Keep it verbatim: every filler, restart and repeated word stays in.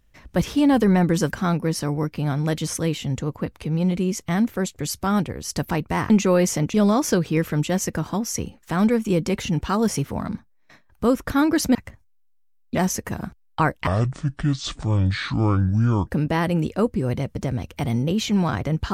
But he and other members of Congress are working on legislation to equip communities and first responders to fight back. And Joyce, and you'll also hear from Jessica Halsey, founder of the Addiction Policy Forum. Both Congressman Jessica are advocates for ensuring we are combating the opioid epidemic at a nationwide and